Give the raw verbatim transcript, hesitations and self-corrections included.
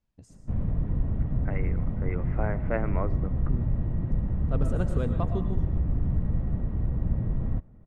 بس. ايوه ايوه فاهم فاهم قصدك. مم. طيب اسالك سؤال، بتعرف تطبخ؟